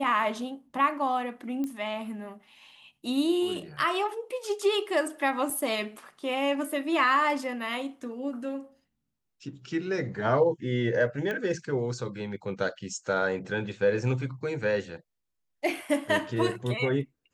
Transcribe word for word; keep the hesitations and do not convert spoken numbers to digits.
viagem para agora, para o inverno. E Olha. aí eu vim pedir dicas para você, porque você viaja, né, e tudo. Que, que legal! E é a primeira vez que eu ouço alguém me contar que está entrando de férias e não fico com inveja, porque Por por, quê? coi-